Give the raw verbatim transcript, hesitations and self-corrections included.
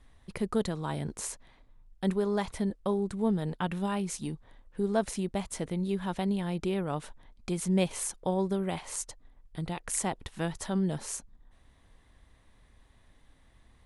Make a good alliance, and we'll let an old woman advise you, who loves you better than you have any idea of. Dismiss all the rest, and accept Vertumnus.